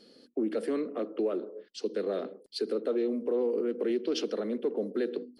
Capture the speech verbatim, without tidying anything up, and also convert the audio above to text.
Ubicación actual, soterrada. Se trata de un pro, de proyecto de soterramiento completo,